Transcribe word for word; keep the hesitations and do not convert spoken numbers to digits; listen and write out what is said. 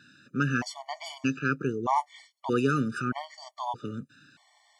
มหาชนนั่นเองนะครับหรือว่าตัวย่อของเขานั่นคือตัวของ